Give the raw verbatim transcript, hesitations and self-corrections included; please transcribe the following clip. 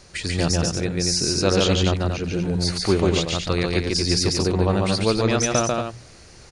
przez miasta, więc zależy nam, żeby móc wpływać na to, jakie decyzje są podejmowane przez władze miasta.